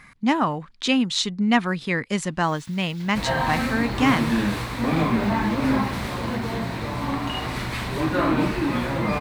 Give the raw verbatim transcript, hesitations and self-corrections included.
No, James should never hear Isabella's name mentioned by her again.